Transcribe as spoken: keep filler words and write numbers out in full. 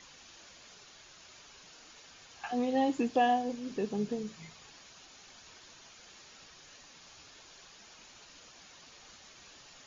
Ah, mira, eso está interesante.